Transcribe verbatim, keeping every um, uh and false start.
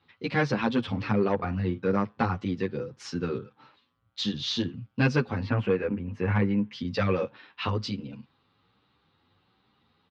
一开始他就从他老板那里得到大地这个词的指示，那这款香水的名字他已经提交了好几年。